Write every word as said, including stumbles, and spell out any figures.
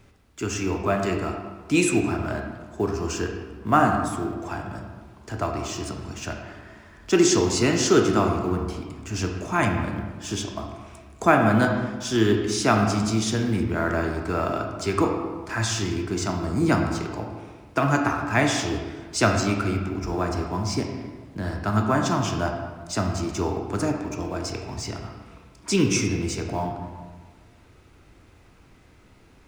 就是有关这个低速快门或者说是慢速快门，它到底是怎么回事？这里首先涉及到一个问题，就是快门是什么？快门呢是相机机身里边的一个结构，它是一个像门一样的结构。当它打开时，相机可以捕捉外界光线；那当它关上时呢，相机就不再捕捉外界光线了。进去的那些光